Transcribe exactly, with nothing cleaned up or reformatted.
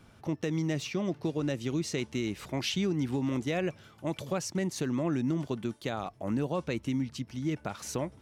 contamination au coronavirus a été franchie au niveau mondial. En trois semaines seulement, le nombre de cas en Europe a été multiplié par cent.